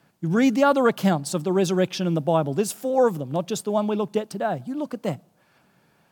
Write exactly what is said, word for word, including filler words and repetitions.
You read the other accounts of the resurrection in the Bible. There's four of them, not just the one we looked at today. You look at that.